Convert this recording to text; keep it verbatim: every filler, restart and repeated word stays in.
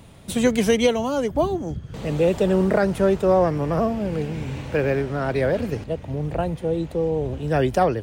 Eso yo que sería lo más adecuado. En vez de tener un rancho ahí todo abandonado, prefiero una área verde. Era como un rancho ahí todo inhabitable.